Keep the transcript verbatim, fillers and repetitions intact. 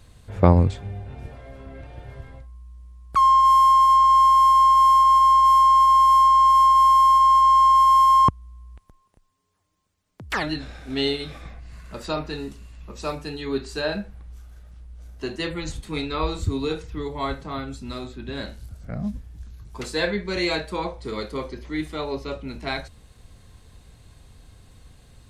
follows. Reminded me of something of something you had said. The difference between those who lived through hard times and those who didn't. Yeah. Because everybody I talked to, I talked to three fellows up in the taxi.